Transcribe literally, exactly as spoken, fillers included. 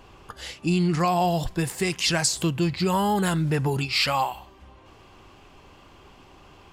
این راه به فکر است و دو جانم ببری شاه.